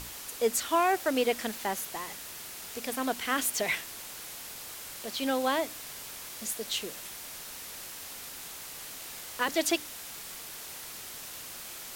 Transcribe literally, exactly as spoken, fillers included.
It's hard for me to confess that because I'm a pastor. But you know what? It's the truth. After taking